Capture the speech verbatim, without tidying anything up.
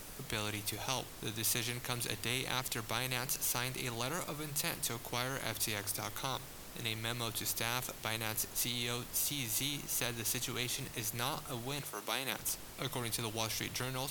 ability to help. The decision comes a day after Binance signed a letter of intent to acquire F T X dot com. In a memo to staff, Binance C E O C Z said the situation is not a win for Binance. According to the Wall Street Journal,